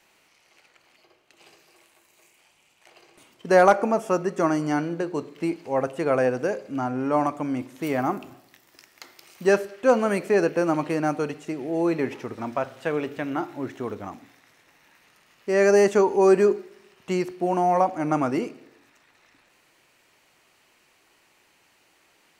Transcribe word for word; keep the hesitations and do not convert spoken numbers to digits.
ഇത് ഇളക്കുമ്പോൾ ശ്രദ്ധിച്ചോണം, ഞണ്ട് കുത്തി ഉടച്ച് കളയരുത്. നല്ലോണം മിക്സ് ചെയ്യണം. ജസ്റ്റ് ഒന്ന് മിക്സ് ചെയ്തിട്ട് നമുക്ക് ഇതിനകത്ത് ഒരു ഇച്ചിരി ഓയിൽ ഒഴിച്ചു കൊടുക്കണം. പച്ച വെളിച്ചെണ്ണ ഒഴിച്ചു കൊടുക്കണം. ഏകദേശം ഒരു ടീസ്പൂണോളം എണ്ണ മതി.